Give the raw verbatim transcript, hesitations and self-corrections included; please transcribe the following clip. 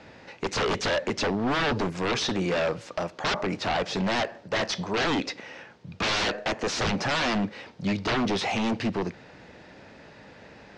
It's a, it's a, it's a real diversity of, of property types, and that, that's great. But at the same time, you don't just hand people the